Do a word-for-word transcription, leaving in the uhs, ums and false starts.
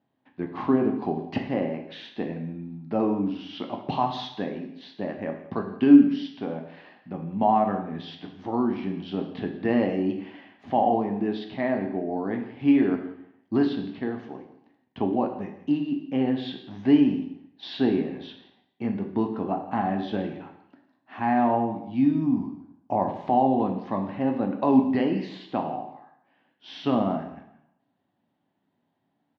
the critical text and those apostates that have produced uh, the modernist versions of today fall in this category. Here, listen carefully to what the E S V says in the book of Isaiah. How you are fallen from heaven, O day star, son